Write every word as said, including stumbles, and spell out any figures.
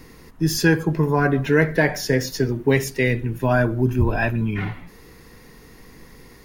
This circle provided direct access to the West End via Woodville Avenue.